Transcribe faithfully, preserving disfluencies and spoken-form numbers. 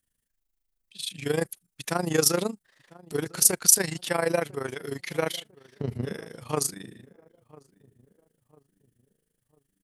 Yönet bir tane yazarın böyle kısa kısa hikayeler, böyle öyküler Hı hı. e, haz,